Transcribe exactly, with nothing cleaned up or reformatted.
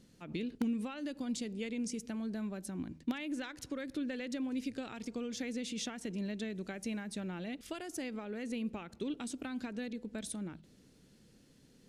Un val de concedieri în sistemul de învățământ. Mai exact, proiectul de lege modifică articolul șaizeci și șase din Legea Educației Naționale, fără să evalueze impactul asupra încadrării cu personal.